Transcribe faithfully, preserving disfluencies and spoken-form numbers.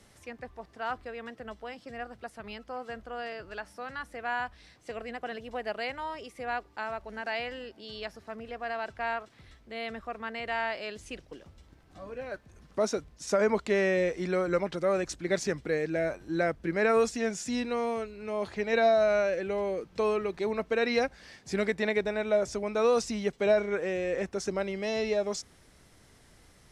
pacientes postrados que obviamente no pueden generar desplazamientos dentro de, de la zona, se va, se coordina con el equipo de terreno y se va a vacunar a él y a su familia para abarcar de mejor manera el círculo. Ahora pasa, sabemos que, y lo, lo hemos tratado de explicar siempre, la, la primera dosis en sí no, no genera lo, todo lo que uno esperaría, sino que tiene que tener la segunda dosis y esperar eh, esta semana y media, dos